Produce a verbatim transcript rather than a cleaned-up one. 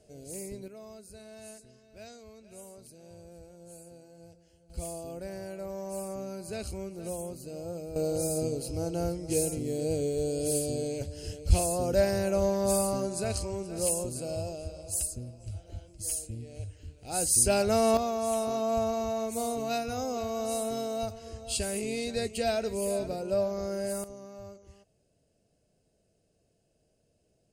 این روزه به اون روزه، کار روزه خون روزه است، منم گریه کار روزه خون روزه است. السلام علی شهید کرب و بلا.